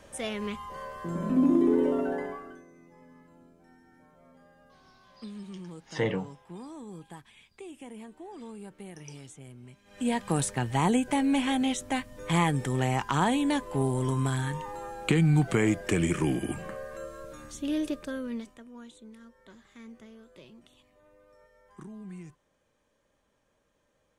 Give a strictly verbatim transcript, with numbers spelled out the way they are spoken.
insieme. Seru. Kulta. Tiikerihän kuuluu jo perheeseemme. Ja koska välitämme hänestä, hän tulee aina kuulumaan. Kengu peitteli ruun. Silti toivon, että voisin auttaa häntä jotenkin. Ruumiet